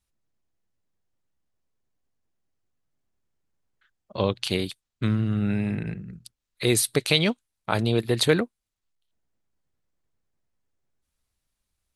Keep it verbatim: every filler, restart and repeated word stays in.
Ok. Mm, ¿es pequeño a nivel del suelo?